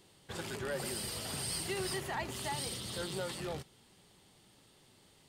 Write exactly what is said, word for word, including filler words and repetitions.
It's up to drag either. Dude, this, I said it. There's no, you don't.